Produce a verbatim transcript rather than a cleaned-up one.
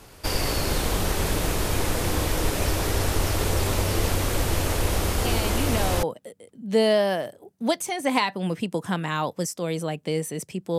The what tends to happen when people come out with stories like this is people